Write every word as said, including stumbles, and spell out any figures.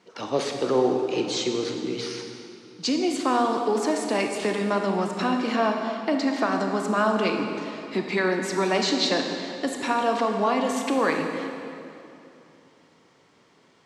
The hospital aides she wasn't nurse. Jenny's file also states that her mother was Pākehā and her father was Māori. Her parents' relationship is part of a wider story